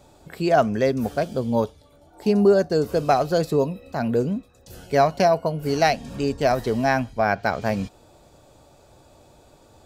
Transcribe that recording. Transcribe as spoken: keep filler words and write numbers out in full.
khí ẩm lên một cách đột ngột. Khi mưa từ cơn bão rơi xuống thẳng đứng, kéo theo không khí lạnh đi theo chiều ngang và tạo thành